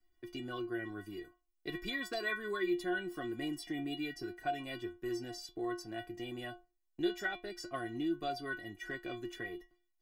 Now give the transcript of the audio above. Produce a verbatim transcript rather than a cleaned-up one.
fifty milligram review. It appears that everywhere you turn, from the mainstream media to the cutting edge of business, sports, and academia, nootropics are a new buzzword and trick of the trade.